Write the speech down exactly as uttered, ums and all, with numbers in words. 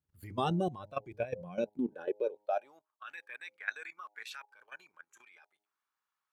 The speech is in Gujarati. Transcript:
વિમાનમાં માતા પિતાએ બાળકનું ડાયપર ઉતાર્યું અને તેને ગેલેરીમાં પેશાબ કરવાની મંજૂરી આપી.